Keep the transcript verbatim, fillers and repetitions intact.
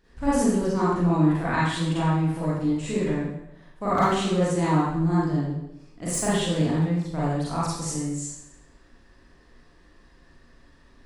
Present was not the moment for actually driving forth the intruder, for Archie was now up in London, especially under his brother's auspices.